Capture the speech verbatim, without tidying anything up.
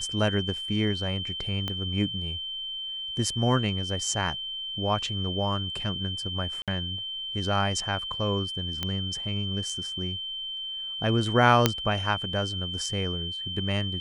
letter the fears I entertained of a mutiny. This morning, as I sat, watching the wan countenance of my friend, his eyes half closed and his limbs hanging listlessly, I was roused by half a dozen of the sailors, who demanded